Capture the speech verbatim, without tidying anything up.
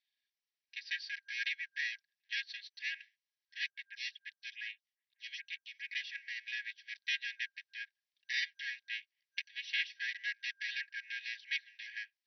ਕਿਸੇ ਸਰਕਾਰੀ ਵਿਭਾਗ ਜਾਂ ਸੰਸਥਾ ਨੂੰ ਫਰਕ ਇਤਰਾਜ਼ ਪੱਤਰ ਲਈ, ਜਿਵੇਂ ਕਿ ਇਮੀਗ੍ਰੇਸ਼ਨ ਮਾਮਲਿਆਂ ਵਿੱਚ ਵਰਤੇ ਜਾਂਦੇ ਪੱਤਰ, ਆਮ ਤੌਰ ਤੇ ਇੱਕ ਵਿਸ਼ੇਸ਼ ਫਾਰਮੈਟ ਦਾ ਪਾਲਣ ਕਰਨਾ ਲਾਜ਼ਮੀ ਹੁੰਦਾ ਹੈ।